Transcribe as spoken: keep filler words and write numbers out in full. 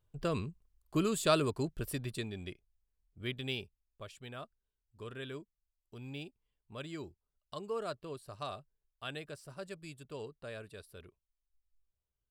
తం కులు శాలువకు ప్రసిద్ధి చెందింది, వీటిని పష్మినా, గొర్రెలు, ఉన్ని మరియు అంగోరాతో సహా అనేక సహజ పీచుతో తయారు చేస్తారు.